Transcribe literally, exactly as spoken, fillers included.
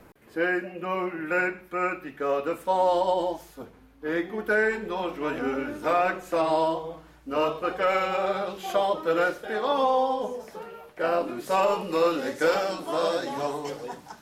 C'est nous les petits cas de France, écoutez nos joyeux accents. Notre cœur chante l'espérance, car nous sommes les cœurs vaillants.